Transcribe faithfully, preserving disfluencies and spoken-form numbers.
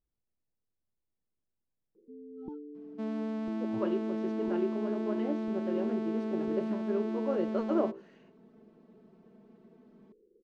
Jolín, pues es que tal y como lo pones, no te voy a mentir, es que me apetece hacer un poco de todo.